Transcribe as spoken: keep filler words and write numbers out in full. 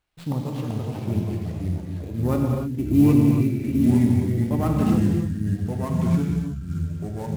عنوان تقيل. طبعا ده شغل طبعا ده شغل طبعا